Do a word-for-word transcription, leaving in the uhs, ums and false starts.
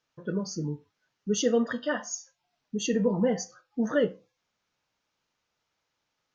exactement ces mots. « Monsieur Van Tricasse ! Monsieur le bourgmestre ! Ouvrez !